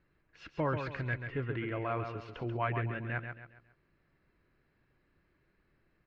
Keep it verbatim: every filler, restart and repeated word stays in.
Sparse connectivity allows us to widen the net.